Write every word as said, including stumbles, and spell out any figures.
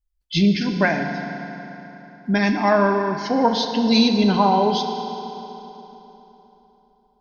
gingerbread. Men are forced to live in house